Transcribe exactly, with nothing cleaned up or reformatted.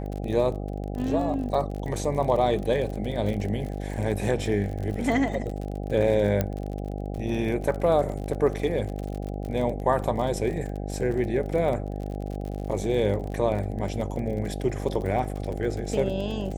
E ela já tá começando a namorar a ideia também, além de mim, a ideia de vir pra essa casa. É, e até, pra, até porque, né, um quarto a mais aí serviria pra fazer o que ela imagina como um estúdio fotográfico, talvez, aí, sim, sabe?